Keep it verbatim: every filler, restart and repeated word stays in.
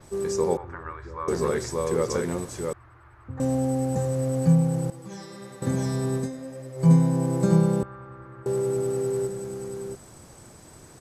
It's the whole thing really slow. It's like slow. Two outside notes. Two out.